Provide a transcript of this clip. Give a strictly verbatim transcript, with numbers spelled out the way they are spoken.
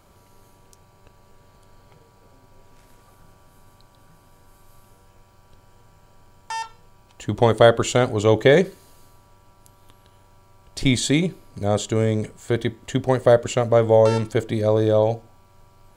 two point five percent was okay. T C, now it's doing fifty, two point five percent by volume, fifty L E L.